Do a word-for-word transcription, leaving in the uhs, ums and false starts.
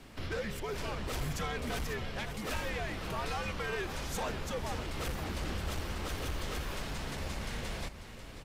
এই সুলতান বিজয়ের কাছে একটাই আই, দালাল মেরে সহ্য মানে।